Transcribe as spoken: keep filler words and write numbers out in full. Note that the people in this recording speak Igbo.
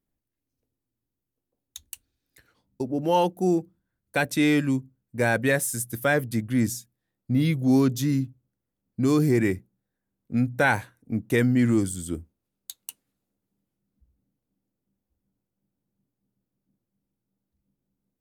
Okpomọkụ kacha elu ga-abịa sixty five degrees n'igwe ojii na ohere nta nke mmiri ozuzo.